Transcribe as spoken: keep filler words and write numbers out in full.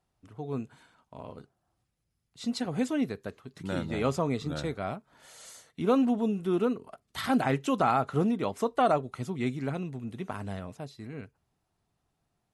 혹은 어, 신체가 훼손이 됐다. 특히 네네. 이제 여성의 신체가. 네. 이런 부분들은 다 날조다. 그런 일이 없었다라고 계속 얘기를 하는 부분들이 많아요, 사실.